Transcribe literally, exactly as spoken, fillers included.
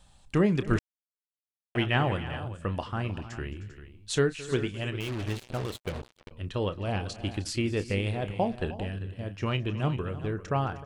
During the pursuit, every now and then, from behind a tree, searched for the enemy with his telescope, until at last he could see that they had halted and had joined a number of their tribe.